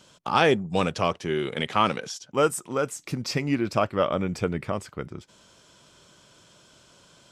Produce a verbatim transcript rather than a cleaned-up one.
I want to talk to an economist. Let's let's continue to talk about unintended consequences.